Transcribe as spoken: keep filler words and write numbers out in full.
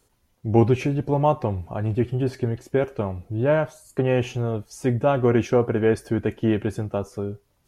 Будучи дипломатом, а не техническим экспертом, я, конечно, всегда горячо приветствую такие презентации.